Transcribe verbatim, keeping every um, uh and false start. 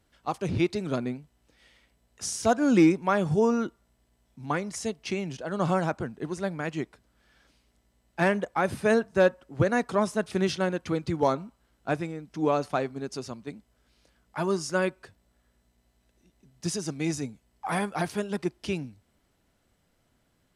after hating running, suddenly my whole mindset changed. I don't know how it happened. It was like magic. And I felt that when I crossed that finish line at twenty-one, I think in two hours, five minutes or something, I was like, this is amazing. I, I felt like a king.